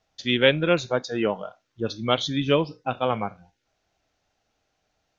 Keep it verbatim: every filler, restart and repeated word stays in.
Els divendres vaig a ioga i els dimarts i dijous a ca la Marga.